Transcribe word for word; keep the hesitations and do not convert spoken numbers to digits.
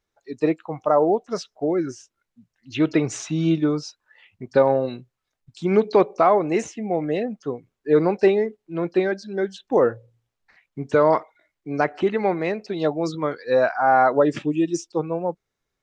eu teria que comprar outras coisas de utensílios, então, que no total, nesse momento, eu não tenho, não tenho a meu dispor. Então, naquele momento, em alguns, é, a, o iFood ele se tornou uma